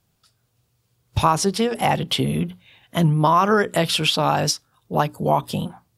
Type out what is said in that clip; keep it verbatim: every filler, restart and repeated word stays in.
positive attitude, and moderate exercise like walking.